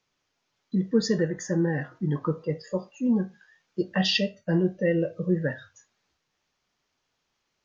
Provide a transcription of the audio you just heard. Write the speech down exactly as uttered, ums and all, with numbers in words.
Il possède avec sa mère une coquette fortune et achète un hôtel rue Verte.